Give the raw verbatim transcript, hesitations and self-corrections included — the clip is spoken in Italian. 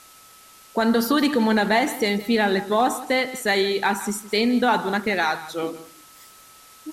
Quando sudi come una bestia in fila alle poste, stai assistendo ad un hackeraggio.